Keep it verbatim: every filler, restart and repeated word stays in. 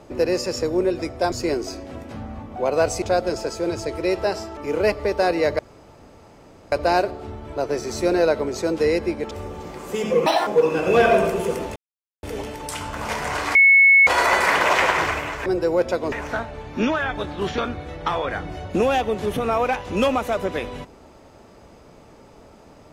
Intereses según el dictamen ciencia, guardar chat en sesiones secretas y respetar y acatar las decisiones de la Comisión de Ética. Sí, por, por una nueva constitución. De vuestra constitución. Nueva constitución ahora. Nueva constitución ahora, no más A F P.